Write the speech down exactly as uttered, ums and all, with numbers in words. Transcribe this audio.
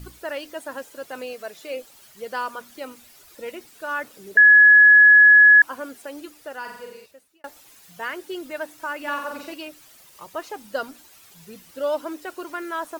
उत्तरैकसहस्रतमे वर्षे यदा मह्यं क्रेडिट् कार्ड् अहं संयुक्तराज्यदेशस्य बैंकिंग व्यवस्थायाः विषये अपशब्दं विद्रोहं च कुर्वन् आसम्।